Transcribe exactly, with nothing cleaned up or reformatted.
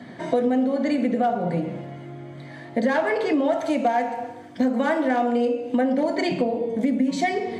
और मंदोदरी विधवा हो गई। रावण की मौत के बाद भगवान राम ने मंदोदरी को विभीषण